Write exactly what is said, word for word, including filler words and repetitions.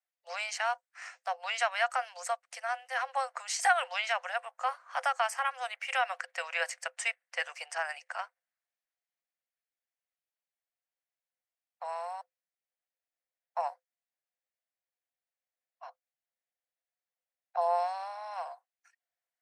무인샵? 나 무인샵은 약간 무섭긴 한데 한번 그럼 시작을 무인샵으로 해볼까? 하다가 사람 손이 필요하면 그때 우리가 직접 투입돼도 괜찮으니까. 어, 어, 어, 어.